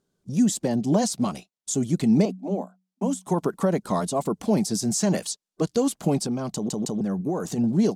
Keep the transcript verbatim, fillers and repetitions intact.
You spend less money, so you can make more. Most corporate credit cards offer points as incentives, but those points amount to little their worth in real